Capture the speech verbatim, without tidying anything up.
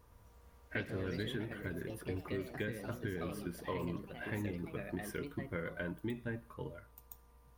Her television credits include guest appearances on "Hanging with Mister Cooper" and "Midnight Caller".